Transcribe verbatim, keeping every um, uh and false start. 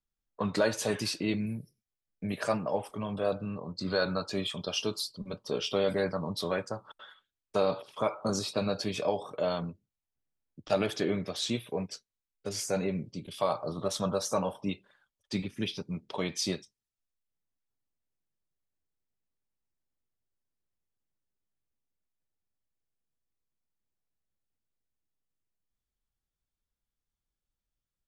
und gleichzeitig eben Migranten aufgenommen werden und die werden natürlich unterstützt mit äh, Steuergeldern und so weiter. Da fragt man sich dann natürlich auch, ähm, da läuft ja irgendwas schief und das ist dann eben die Gefahr. Also, dass man das dann auf die, auf die Geflüchteten projiziert.